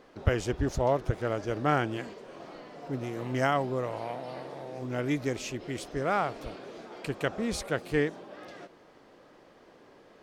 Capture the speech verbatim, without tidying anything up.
Il paese più forte che è la Germania, quindi io mi auguro una leadership ispirata che capisca che